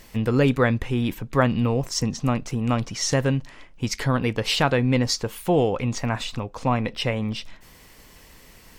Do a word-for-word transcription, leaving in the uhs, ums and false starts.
and the Labour M P for Brent North since nineteen ninety-seven. He's currently the Shadow Minister for International Climate Change.